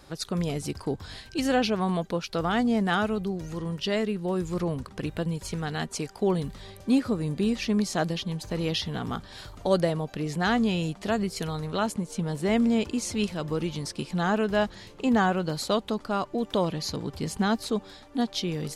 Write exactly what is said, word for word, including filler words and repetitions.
hrvatskom jeziku. Izražavamo poštovanje narodu Vurundjeri Voivurung, pripadnicima nacije Kulin, njihovim bivšim i sadašnjim starješinama. Odajemo priznanje i tradicionalnim vlasnicima zemlje i svih aboriđinskih naroda i naroda s otoka u Torresovu tjesnacu, na čijoj